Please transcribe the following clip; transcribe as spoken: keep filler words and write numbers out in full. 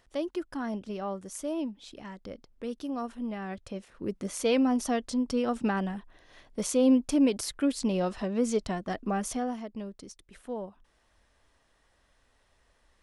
"Thank you kindly all the same," she added, breaking off her narrative with the same uncertainty of manner, the same timid scrutiny of her visitor that Marcella had noticed before.